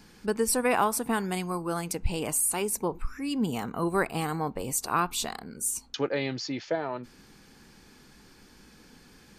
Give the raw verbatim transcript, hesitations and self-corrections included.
But the survey also found many were willing to pay a sizable premium over animal-based options. That's what A M C found.